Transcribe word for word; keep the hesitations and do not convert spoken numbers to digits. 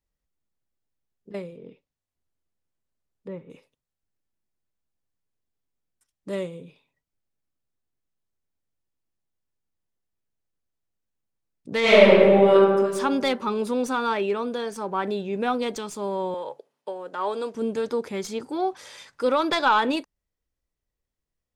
네, 네, 네, 네, 뭐, 그 삼 대 방송사나 이런 데서 많이 유명해져서 어, 나오는 분들도 계시고, 그런 데가 아니